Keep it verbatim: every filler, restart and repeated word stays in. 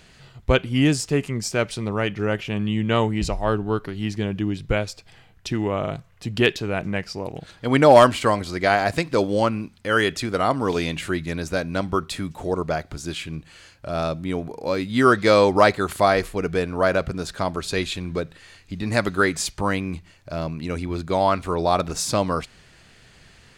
But he is taking steps in the right direction. You know he's a hard worker. He's going to do his best to uh, to get to that next level. And we know Armstrong's the guy. I think the one area, too, that I'm really intrigued in is that number two quarterback position. Uh, you know, a year ago, Riker Fife would have been right up in this conversation, but he didn't have a great spring. Um, you know, he was gone for a lot of the summer.